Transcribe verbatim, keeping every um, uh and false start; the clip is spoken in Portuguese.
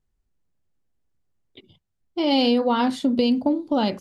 É, eu acho bem complexo.